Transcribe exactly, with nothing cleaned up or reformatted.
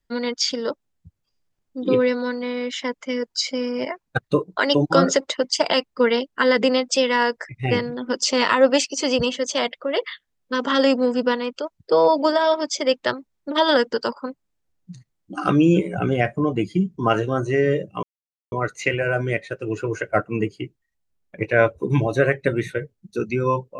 ডোরেমনের ছিল। এ- ডোরেমনের সাথে হচ্ছে আর তো অনেক তোমার, কনসেপ্ট হচ্ছে এক করে আলাদিনের চেরাগ, হ্যাঁ, দেন হচ্ছে আরো বেশ কিছু জিনিস হচ্ছে অ্যাড করে বা ভালোই মুভি বানাইতো, তো ওগুলা হচ্ছে দেখতাম, ভালো লাগতো তখন। আমি আমি এখনো দেখি মাঝে মাঝে। আমার ছেলের আমি একসাথে বসে বসে কার্টুন দেখি। এটা খুব মজার একটা বিষয়, যদিও